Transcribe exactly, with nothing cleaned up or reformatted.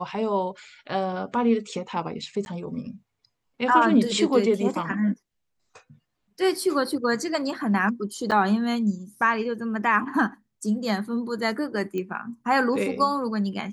还有呃巴黎的铁塔吧，也是非常有名。哎，话啊，说你去过对对对，铁塔，这些地方吗？对，去过去过，这个你很难不去到，因为你巴黎就这么大，景点分布在各个地方，还有卢浮对，宫，如果你感兴